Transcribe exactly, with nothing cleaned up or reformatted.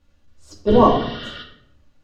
Sprat.